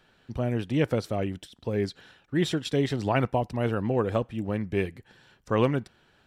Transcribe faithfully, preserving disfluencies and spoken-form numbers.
Planners, D F S value plays, research stations, lineup optimizer, and more to help you win big. For a limited